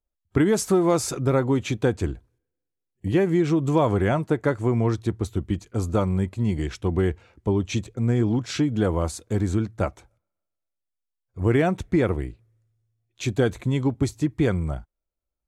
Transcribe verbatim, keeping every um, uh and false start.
Приветствую вас, дорогой читатель. Я вижу два варианта, как вы можете поступить с данной книгой, чтобы получить наилучший для вас результат. Вариант первый. Читать книгу постепенно.